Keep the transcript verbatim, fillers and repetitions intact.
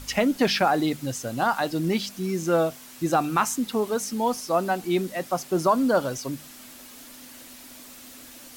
authentische Erlebnisse, ne? Also nicht diese, dieser Massentourismus, sondern eben etwas Besonderes. Und